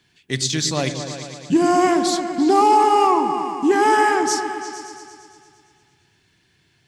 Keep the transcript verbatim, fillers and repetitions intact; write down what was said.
It's just like, yes, no, yes.